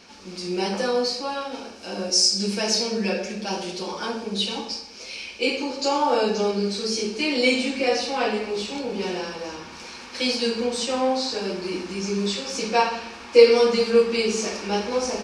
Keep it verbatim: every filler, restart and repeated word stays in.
du matin au soir, euh, de façon la plupart du temps inconsciente. Et pourtant, euh, dans notre société, l'éducation à l'émotion, ou bien la, la prise de conscience euh, des, des émotions, c'est pas tellement développé. Ça, maintenant, ça